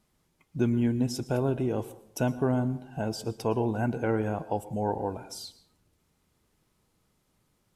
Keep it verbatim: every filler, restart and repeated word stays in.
The municipality of Tampere has a total land area of more or less.